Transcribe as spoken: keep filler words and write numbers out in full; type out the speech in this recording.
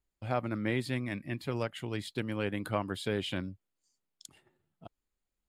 have an amazing and intellectually stimulating conversation.